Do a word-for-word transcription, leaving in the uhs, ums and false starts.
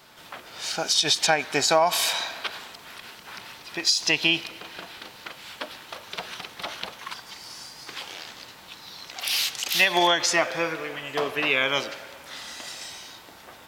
So let's just take this off. It's a bit sticky. Never works out perfectly when you do a video, does it?